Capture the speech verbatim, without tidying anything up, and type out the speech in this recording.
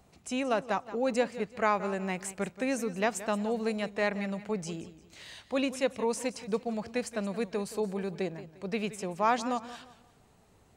Тіла та одяг відправили на експертизу для встановлення терміну події. Поліція просить допомогти встановити особу людини. Подивіться уважно.